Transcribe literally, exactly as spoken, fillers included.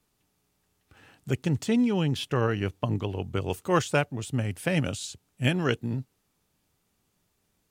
The continuing story of Bungalow Bill, of course, that was made famous and written